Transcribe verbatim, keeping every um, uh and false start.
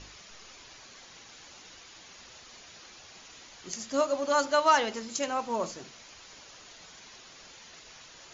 Если строго буду разговаривать, отвечай на вопросы.